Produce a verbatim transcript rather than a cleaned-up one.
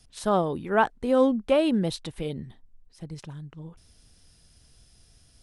"So you're at the old game, Mister Finn," said his landlord.